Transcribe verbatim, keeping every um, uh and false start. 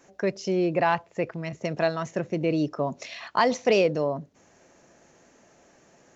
Eccoci, grazie come sempre al nostro Federico. Alfredo.